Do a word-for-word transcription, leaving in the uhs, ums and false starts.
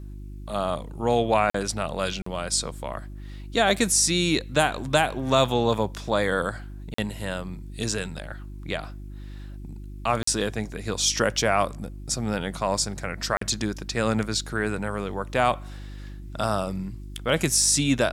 uh, role-wise, not legend-wise so far. Yeah, I could see that that level of a player in him is in there. Yeah. Obviously, I think that he'll stretch out something that Nick Collison kind of tried to do at the tail end of his career that never really worked out. Um, but I could see that